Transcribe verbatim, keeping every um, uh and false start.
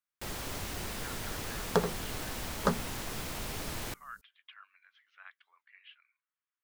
Hard to determine its exact location.